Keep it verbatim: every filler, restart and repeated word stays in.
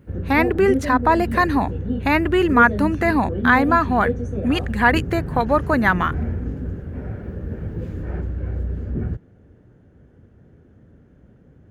Handbill ᱪᱷᱟᱯᱟ ᱞᱮᱠᱷᱟᱱ ᱦᱚᱸ ᱦᱮᱱᱰᱵᱤᱞ ᱢᱟᱫᱽᱫᱷᱚᱢ ᱛᱮᱦᱚᱸ ᱟᱭᱢᱟ ᱦᱚᱲ ᱢᱤᱫ ᱜᱷᱟᱹᱲᱤᱡ ᱛᱮ ᱠᱷᱚᱵᱚᱨ ᱠᱚ ᱧᱟᱢᱟ᱾